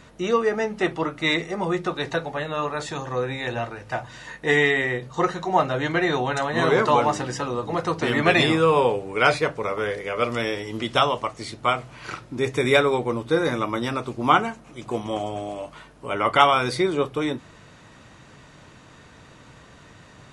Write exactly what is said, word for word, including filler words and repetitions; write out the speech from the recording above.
Y obviamente porque hemos visto que está acompañando a Horacio Rodríguez Larreta. Eh, Jorge, ¿cómo anda? Bienvenido, buena mañana, bien, Gustavo bueno, Massa le saluda. ¿Cómo está usted? Bienvenido. Bienvenido, gracias por haber, haberme invitado a participar de este diálogo con ustedes en la mañana tucumana. Y como lo acaba de decir, yo estoy en